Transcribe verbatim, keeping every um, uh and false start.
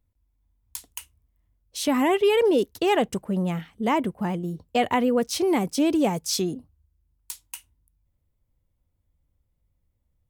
Shahararriyar mai ƙera tukunya Ladi Kwali 'yar arewacin Najeriya ce.